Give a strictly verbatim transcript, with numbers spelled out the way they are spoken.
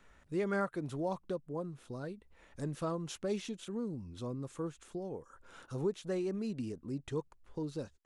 The Americans walked up one flight and found spacious rooms on the first floor, of which they immediately took possession.